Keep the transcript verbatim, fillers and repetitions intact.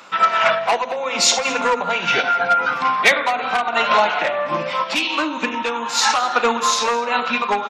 All the boys, swing the girl behind you. Everybody promenade like that. Keep moving, don't stop it, don't slow down, keep it going.